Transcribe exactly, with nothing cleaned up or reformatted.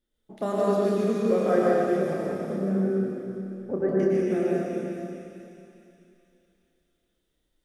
Toplandığımız bir grup var aileleri. O da geliyor.